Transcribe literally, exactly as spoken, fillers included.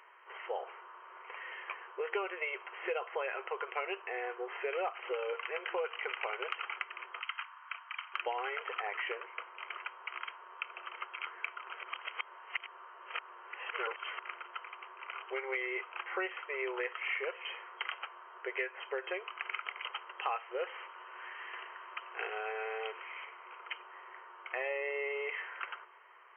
four. Let's go to the setup player input component and we'll set it up. So input component, bind action, snurps. When we press the left shift, begin sprinting, past this. Um, A